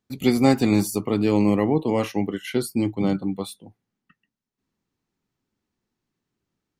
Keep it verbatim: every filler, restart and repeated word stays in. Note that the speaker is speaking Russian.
Признательность за проделанную работу Вашему предшественнику на этом посту.